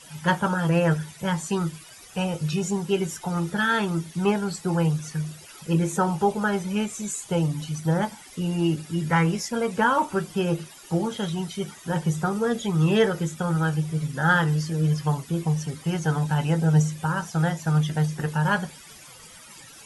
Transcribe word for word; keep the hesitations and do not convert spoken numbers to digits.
Gato amarelo é assim, é, dizem que eles contraem menos doença. Eles são um pouco mais resistentes, né? E, e daí isso é legal, porque, poxa, a gente, a questão não é dinheiro, a questão não é veterinário, isso eles vão ter com certeza, eu não estaria dando esse passo, né? Se eu não estivesse preparada.